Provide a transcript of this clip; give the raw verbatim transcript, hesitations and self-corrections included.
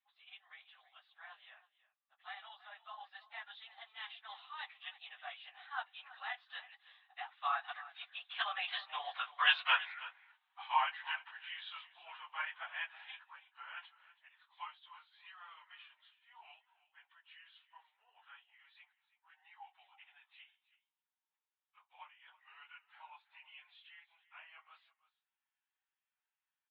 In regional Australia. The plan also involves establishing a national hydrogen innovation hub in Gladstone, about five hundred fifty kilometres north of Brisbane. Hydrogen produces water vapour and heat when burnt, and is close to a zero-emissions fuel when produced from water using renewable energy. The body of murdered Palestinian student Ayam